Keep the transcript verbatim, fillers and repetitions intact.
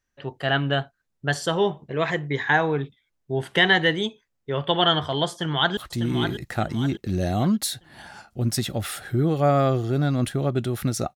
والكلام ده. بس اهو الواحد بيحاول. وفي كندا دي يعتبر انا خلصت المعادله die K I lernt und sich auf Hörerinnen und Hörerbedürfnisse